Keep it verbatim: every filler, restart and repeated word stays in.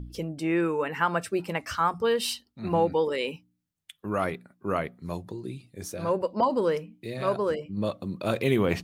can do and how much we can accomplish mm. mobily. Right, right. Mobily? Is that? Mob- mobily. Yeah. Mobily. Mo- uh, anyways,